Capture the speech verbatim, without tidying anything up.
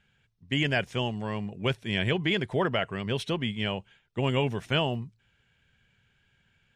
be in that film room with, you know, he'll be in the quarterback room. He'll still be, you know, going over film.